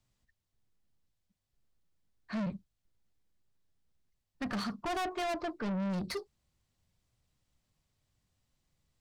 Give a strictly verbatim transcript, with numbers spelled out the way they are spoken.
はい。なんか函館は特に、ちょっ